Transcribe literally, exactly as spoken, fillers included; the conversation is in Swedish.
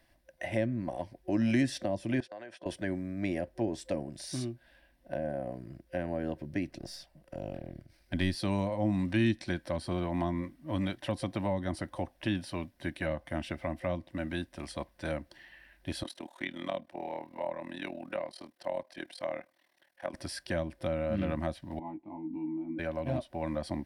hemma och lyssnar, så lyssnar han förstås nog mer på Stones mm. eh, än vad jag gör på Beatles. Eh. Men det är så ombytligt, alltså om man, under, trots att det var ganska kort tid, så tycker jag kanske framförallt med Beatles att eh, det är så stor skillnad på vad de gjorde. Alltså ta typ så här Helter Skelter mm. eller de här White Album, en del av ja. de spåren där som